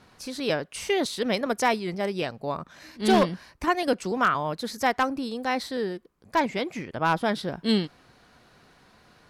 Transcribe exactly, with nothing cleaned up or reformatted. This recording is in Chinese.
其实也确实没那么在意人家的眼光，就他那个竹马哦，就是在当地应该是干选举的吧，算是，嗯。